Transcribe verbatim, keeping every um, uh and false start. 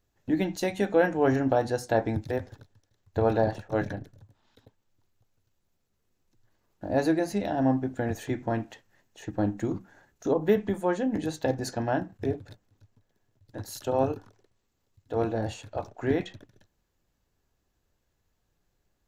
You can check your current version by just typing pip double dash version. As you can see, I am on pip twenty-three point three point two. To update pip version, you just type this command pip install double dash upgrade.